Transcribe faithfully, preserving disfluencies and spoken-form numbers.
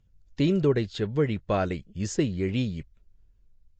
தீந்தொடைச் செவ்வழிப் பாலை இசைஎழீஇப்